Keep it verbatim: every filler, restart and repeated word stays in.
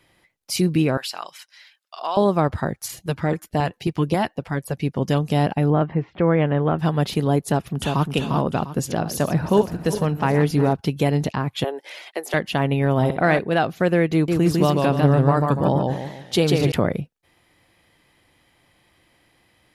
to be ourselves. All of our parts, the parts that people get, the parts that people don't get. I love his story and I love how much he lights up from talking all about this stuff. So I hope that this one fires you up to get into action and start shining your light. All right, without further ado, please welcome the remarkable James Victori.